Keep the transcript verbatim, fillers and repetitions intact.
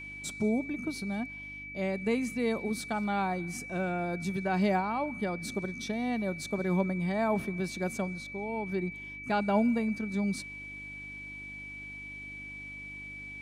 públicos, né? É, desde os canais uh, de vida real, que é o Discovery Channel, o Discovery Home and Health, Investigação Discovery, cada um dentro de um